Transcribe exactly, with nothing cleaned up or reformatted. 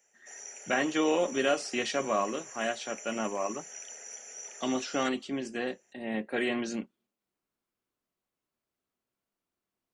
Bence o biraz yaşa bağlı, hayat şartlarına bağlı. Ama şu an ikimiz de e, kariyerimizin